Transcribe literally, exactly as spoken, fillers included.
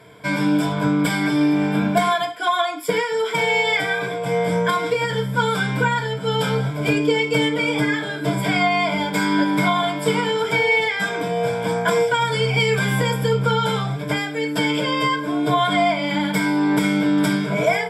But according to him, I'm beautiful, incredible. He can't get me out of his head. According to him, I'm funny, irresistible. Everything he ever wanted.